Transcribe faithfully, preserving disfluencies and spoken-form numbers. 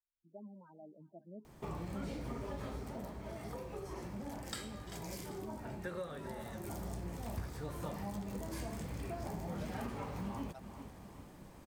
قدامهم على الانترنت. あったかいね。強そう。